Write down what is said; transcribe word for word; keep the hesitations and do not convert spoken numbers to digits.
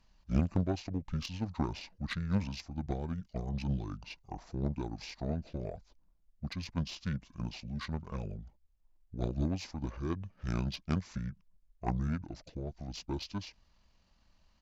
The incombustible pieces of dress which he uses for the body, arms, and legs are formed out of strong cloth, which has been steeped in a solution of alum, while those for the head, hands, and feet are made of cloth of asbestos,